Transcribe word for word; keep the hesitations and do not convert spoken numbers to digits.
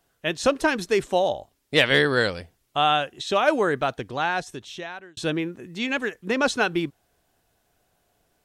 And sometimes they fall. Yeah, very rarely. Uh, so I worry about the glass that shatters. I mean, do you never? They must not be